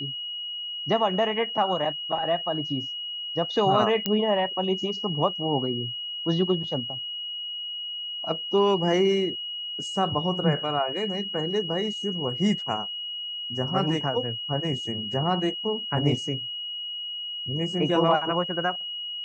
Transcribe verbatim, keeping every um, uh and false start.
जब अंडररेटेड था वो रैप रैप वाली चीज, जब से हाँ ओवररेट हुई ना रैप वाली चीज, तो बहुत वो हो गई है, कुछ भी कुछ भी चलता। अब तो भाई सब बहुत रैपर आ गए, नहीं पहले भाई सिर्फ वही था। जहां वही था देखो सर। हनी सिंह, जहाँ देखो हनी हनी सिंह। सिंह। हनी सिंह के एक वो अलावा गाना वो चलता था,